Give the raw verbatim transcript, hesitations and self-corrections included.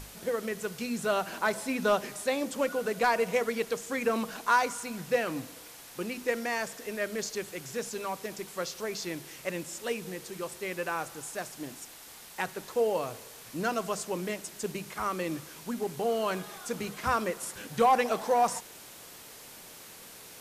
Pyramids of Giza, I see the same twinkle that guided Harriet to freedom. I see them. Beneath their masks and their mischief exists an authentic frustration and enslavement to your standardized assessments. At the core, none of us were meant to be common. We were born to be comets, darting across